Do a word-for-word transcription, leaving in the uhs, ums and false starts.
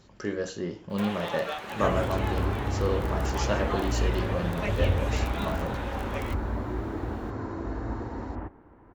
previously, only my dad, but my mum didn't, so my sister happily said it when my dad was not home.